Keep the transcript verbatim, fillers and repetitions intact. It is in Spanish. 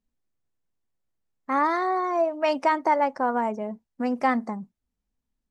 Ay, me encanta la caballo, me encantan.